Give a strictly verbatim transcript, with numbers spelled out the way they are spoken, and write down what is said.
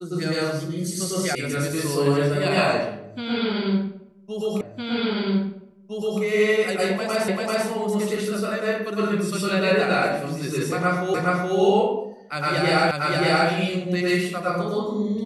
os links sociais das pessoas da viagem. Hum. Por, hum. Porque aí começa, começa algumas questões até, por exemplo, de solidariedade. Vamos dizer, você marcou, marcou a, via, a viagem em um texto, estava todo mundo